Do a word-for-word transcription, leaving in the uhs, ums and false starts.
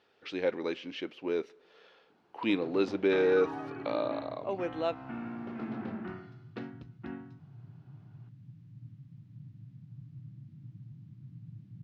Actually had relationships with Queen Elizabeth. Um, oh, would love.